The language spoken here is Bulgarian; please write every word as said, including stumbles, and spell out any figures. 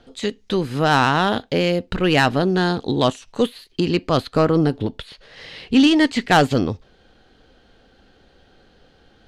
че това е проява на лош вкус или по-скоро на глупост. Или иначе казано,